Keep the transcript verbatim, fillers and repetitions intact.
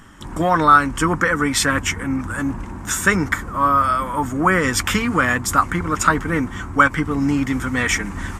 go online, do a bit of research, and, and think uh, of ways, keywords that people are typing in where people need information.